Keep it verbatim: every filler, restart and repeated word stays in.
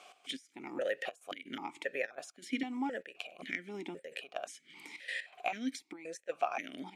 which is going to really piss Layton off, to be honest, because he doesn't want to be king. I really don't think he does. Alex brings the vial